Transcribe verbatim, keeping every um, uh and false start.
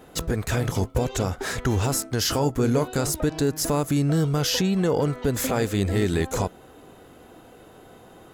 Ich bin kein Roboter, du hast ne Schraube locker, bitte zwar wie ne Maschine und bin fly wie ein Helikopter.